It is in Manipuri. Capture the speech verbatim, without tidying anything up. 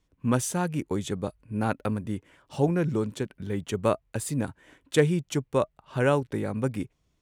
ꯃꯁꯥꯒꯤ ꯑꯣꯏꯖꯕ ꯅꯥꯠ ꯑꯃꯗꯤ ꯍꯧꯅꯂꯣꯟꯆꯠ ꯂꯩꯖꯕ ꯑꯁꯤꯅ ꯆꯍꯤ ꯆꯨꯞꯄ ꯍꯔꯥꯎ ꯇꯌꯥꯝꯕꯒꯤ